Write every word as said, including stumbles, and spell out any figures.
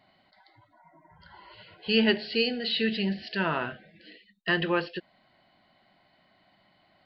He had seen the shooting star and was